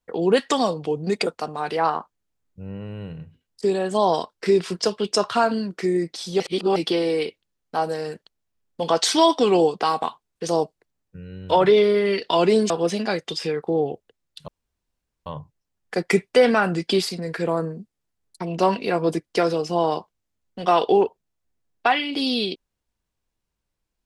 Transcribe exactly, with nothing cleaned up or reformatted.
오랫동안 못 느꼈단 말이야. 음. 그래서 그 북적북적한 그 기억이 되게 나는 뭔가 추억으로 남아. 그래서 음. 어릴, 어린다고 생각이 또 들고, 어. 그러니까 그때만 느낄 수 있는 그런 감정이라고 느껴져서 뭔가 오, 빨리